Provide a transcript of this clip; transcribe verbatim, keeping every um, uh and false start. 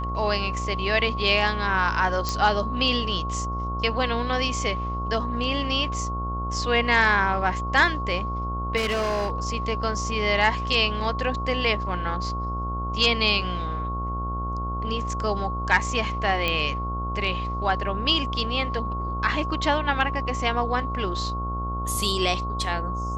o en exteriores llegan a, a, dos, a dos mil nits. Que bueno, uno dice dos mil nits suena bastante, pero si te consideras que en otros teléfonos tienen nits como casi hasta de tres, cuatro mil quinientos. ¿Has escuchado una marca que se llama OnePlus? Sí, la he escuchado.